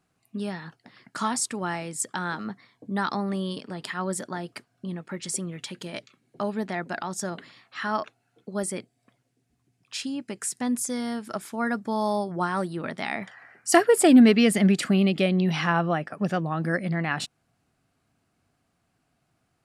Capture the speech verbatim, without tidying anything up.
Yeah. Cost wise, um, not only like how was it like, you know, purchasing your ticket over there, but also how was it cheap, expensive, affordable while you were there? So I would say Namibia is in between. Again, you have like with a longer international